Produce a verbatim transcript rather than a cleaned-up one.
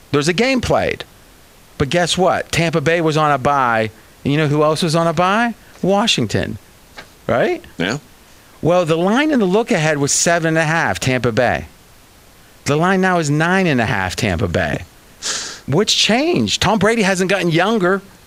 There's a game played. But guess what? Tampa Bay was on a bye. And you know who else was on a bye? Washington. Right? Yeah. Well, the line in the look-ahead was seven and a half, Tampa Bay. The line now is nine and a half, Tampa Bay. What's changed? Tom Brady hasn't gotten younger.